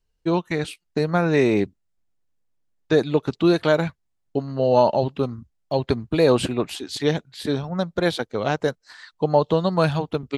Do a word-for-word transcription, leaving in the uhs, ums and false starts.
Yo que es un tema de, de lo que tú declaras como auto, autoempleo. Si, lo- si, si es, si es una empresa que vas a tener como autónomo, es autoempleo